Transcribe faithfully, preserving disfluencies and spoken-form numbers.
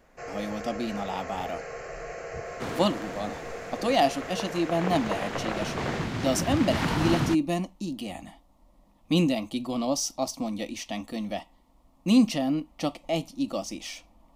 hajolt a béna lábára. Valóban, a tojások esetében nem lehetséges, de az emberek életében igen. Mindenki gonosz, azt mondja Isten könyve. Nincsen csak egy igaz is.